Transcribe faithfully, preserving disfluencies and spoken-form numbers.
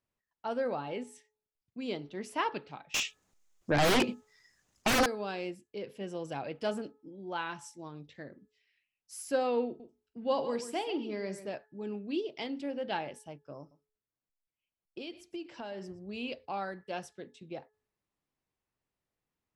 Otherwise, we enter sabotage, right? Otherwise, it fizzles out. It doesn't last long term. So what, what we're, we're saying, saying here is that when we enter the diet cycle, it's because we are desperate to get